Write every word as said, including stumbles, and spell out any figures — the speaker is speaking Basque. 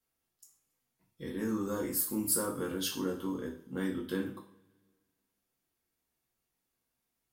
Eredu da hizkuntza berreskuratu nahi duten komunikazio modurik egokiena.